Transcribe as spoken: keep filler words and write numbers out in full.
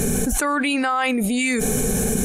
thirty-nine views.